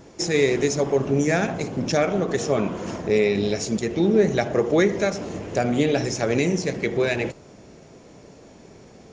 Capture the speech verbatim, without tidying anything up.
de esa oportunidad, escuchar lo que son eh, las inquietudes, las propuestas, también las desavenencias que puedan existir.